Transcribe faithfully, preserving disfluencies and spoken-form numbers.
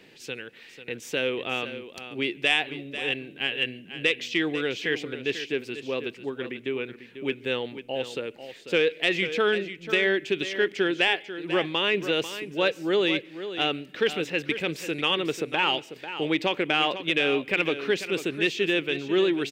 Center. And so um, we that and, and, and next year we're going to share some initiatives as well that we're going to be doing with them also. So as you turn there to the scripture, that reminds us what really um, Christmas has become synonymous about when we talk about, you know, kind of a Christmas initiative and really